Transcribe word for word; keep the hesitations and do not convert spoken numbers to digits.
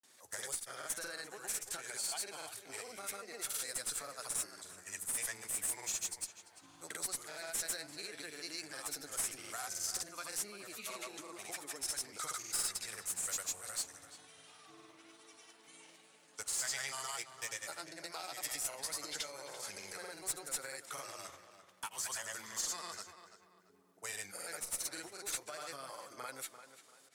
Okay, was deinen Wunschtag Weihnachten und Familienfeier zu verpassen. Du musst bereit sein, jede Gelegenheit zu nutzen. Denn du weißt nie, wie viele hochgebrunsten Cookies in ihrem Fresh. An dem Abend dieser Rossing Show kommen uns zur Welt kommen. Aus dem Son. Wenn die Geburt vorbei war und meine